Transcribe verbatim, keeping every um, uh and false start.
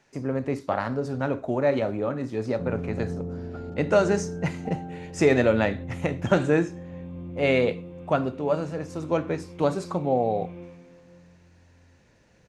simplemente disparándose, una locura, y aviones. Yo decía, ¿pero qué es esto? Entonces, sí, en el online. Entonces, eh, cuando tú vas a hacer estos golpes, tú haces como...